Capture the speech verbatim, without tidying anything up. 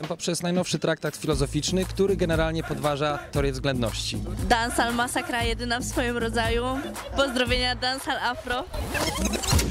Poprzez najnowszy traktat filozoficzny, który generalnie podważa teorię względności. Dancehall masakra, jedyna w swoim rodzaju. Pozdrowienia Dancehall Afro.